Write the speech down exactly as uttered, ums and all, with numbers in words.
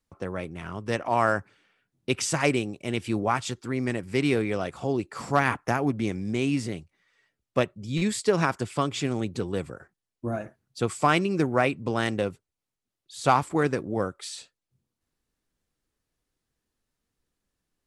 there right now that are exciting. And if you watch a three minute video, you're like, holy crap, that would be amazing. But you still have to functionally deliver. Right. So finding the right blend of software that works,